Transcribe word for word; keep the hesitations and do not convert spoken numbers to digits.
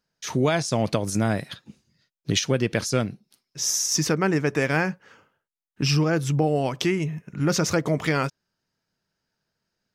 choix sont ordinaires. Les choix des personnes. Si seulement les vétérans joueraient du bon hockey, là, ça serait compréhensible.